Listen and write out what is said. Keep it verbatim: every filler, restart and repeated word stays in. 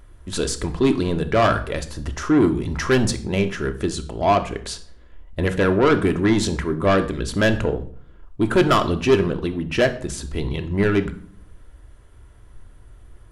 leaves us completely in the dark as to the true intrinsic nature of physical objects, and if there were good reason to regard them as mental, we could not legitimately reject this opinion merely because